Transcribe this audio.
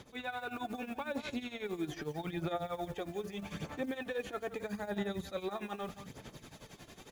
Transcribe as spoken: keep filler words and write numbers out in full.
ya Lubumbashi. Shughuli za uchaguzi zimeendeleshwa katika hali ya usalama na